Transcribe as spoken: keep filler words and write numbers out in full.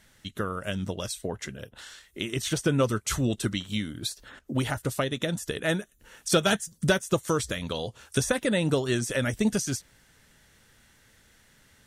weaker and the less fortunate. It's just another tool to be used. We have to fight against it. And so that's that's the first angle. The second angle is, and I think this is